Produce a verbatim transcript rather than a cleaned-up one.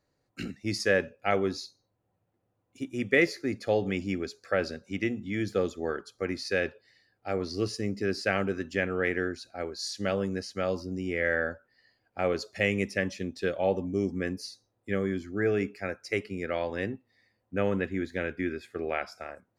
he said, I was, he, he basically told me he was present. He didn't use those words, but he said, I was listening to the sound of the generators. I was smelling the smells in the air. I was paying attention to all the movements. You know, he was really kind of taking it all in, knowing that he was going to do this for the last time.